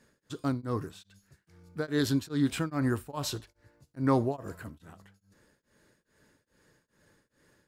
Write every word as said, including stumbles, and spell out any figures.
unnoticed. That is, until you turn on your faucet and no water comes out.